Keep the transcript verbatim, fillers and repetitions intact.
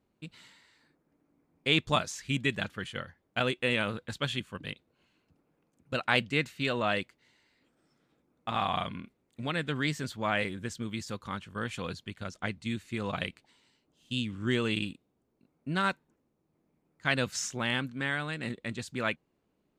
A plus. He did that for sure. At least, you know, especially for me. But I did feel like um, one of the reasons why this movie is so controversial is because I do feel like he really not kind of slammed Marilyn and, and just be like,